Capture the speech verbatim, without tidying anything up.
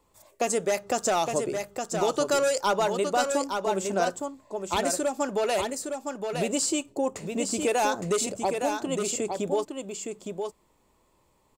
কাজে ব্যাখ্যা চাওয়া হবে। গতকালই আবার নির্বাচন কমিশনার আনিসুর রহমান বলেন আনিসুর রহমান বলেন বিদেশি কূটনীতিকেরা দেশের অভ্যন্তরীণ বিষয়ে কি বলতে বিষয়ে কি বল